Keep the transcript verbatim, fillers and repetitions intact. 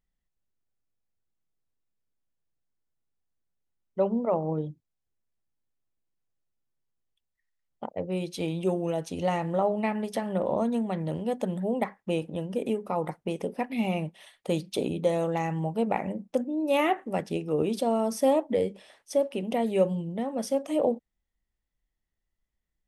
Đúng rồi. Tại vì chị dù là chị làm lâu năm đi chăng nữa, nhưng mà những cái tình huống đặc biệt, những cái yêu cầu đặc biệt từ khách hàng thì chị đều làm một cái bản tính nháp và chị gửi cho sếp để sếp kiểm tra giùm. Nếu mà sếp thấy ok